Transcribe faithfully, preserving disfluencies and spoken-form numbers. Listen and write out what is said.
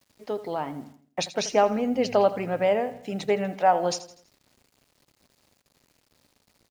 tot l'any, especialment des de la primavera fins ben entrat l'estiu.